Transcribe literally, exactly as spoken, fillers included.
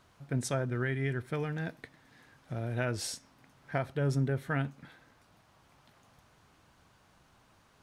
up inside the radiator filler neck. Uh, it has half dozen different